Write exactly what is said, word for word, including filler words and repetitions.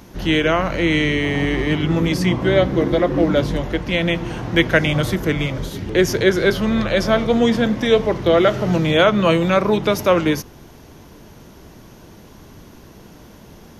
quiera eh, el municipio de acuerdo a la población que tiene de caninos y felinos. Es, es, es, un, es algo muy sentido por toda la comunidad, no hay una ruta establecida.